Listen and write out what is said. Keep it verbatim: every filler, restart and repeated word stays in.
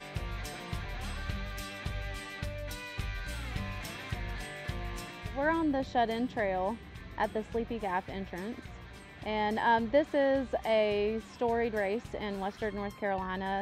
We're on the Shut-In Trail at the Sleepy Gap entrance, and um, this is a storied race in western North Carolina.